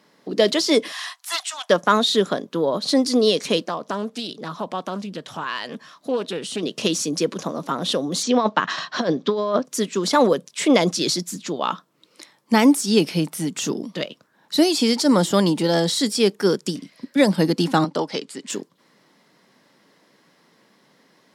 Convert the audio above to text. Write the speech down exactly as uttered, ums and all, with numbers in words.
的，就是自助的方式很多，甚至你也可以到当地然后报当地的团，或者是你可以衔接不同的方式。我们希望把很多自助，像我去南极也是自助啊，南极也可以自助，对。所以其实这么说，你觉得世界各地任何一个地方都可以自助？